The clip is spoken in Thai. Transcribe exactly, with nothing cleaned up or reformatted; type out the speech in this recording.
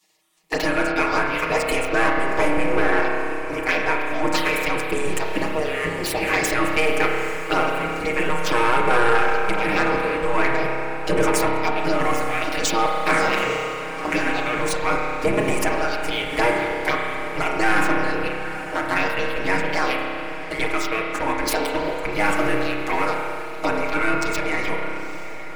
แต่เธอก็จะแบบว่าแบดเกสมากวิ่งไปวิ่งมามีการแบบโพสถ่ายเซลฟี่กับพนักงานส่งถ่ายเซลฟี่กับเอ่อที่เป็นลูกค้ามาที่พนักงานของเธอด้วยจะมีความสุขกับเพื่อนรู้สึกว่าเธอชอบอาหารของเธอแล้วก็รู้สึกว่าที่มันดีจังเลยที่ได้กับหลานหน้าคนหนึ่งหลานหน้าเป็นคุณย่าคุณยายแต่ยังก็เพราะว่าเป็นสังคมคุณย่าคนหนึ่งเพราะว่าตอนนี้ก็เริ่มที่จะมีอายุ